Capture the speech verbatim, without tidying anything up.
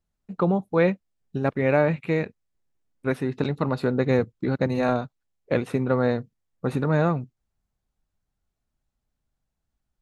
¿Cómo fue la primera vez que recibiste la información de que tu hijo tenía el síndrome, o el síndrome de Down?